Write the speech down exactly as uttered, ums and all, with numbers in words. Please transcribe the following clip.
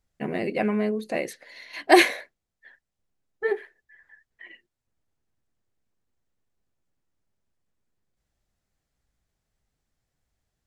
No me, ya no me gusta eso.